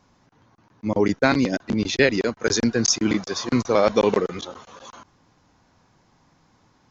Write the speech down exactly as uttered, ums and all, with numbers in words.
Mauritània i Nigèria presenten civilitzacions de l'edat del bronze.